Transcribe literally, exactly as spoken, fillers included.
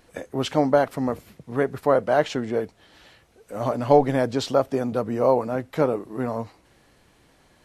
was coming back from a, right before I had back surgery, I, uh, and Hogan had just left the N W O, and I cut a, you know,